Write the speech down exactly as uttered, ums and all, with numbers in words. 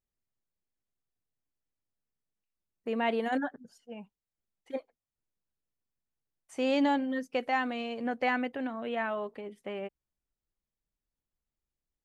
Sí, Mari, no, no, sí. Sí, sí, no, no es que te ame, no te ame tu novia o que esté